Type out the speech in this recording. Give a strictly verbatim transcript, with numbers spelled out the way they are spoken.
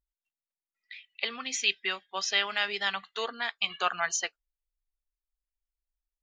El municipio posee una vida nocturna en torno al sector.